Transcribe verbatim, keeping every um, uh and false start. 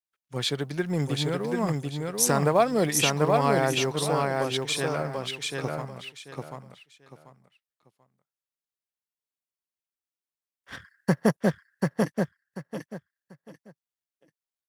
Başarabilir miyim bilmiyorum Başarabilir ama miyim bilmiyorum ama sende var mı öyle iş sende kurma var mı öyle hayali iş yoksa kurma hayali başka yoksa şeyler başka şeyler kafanda var kafanda kafanda kafanda.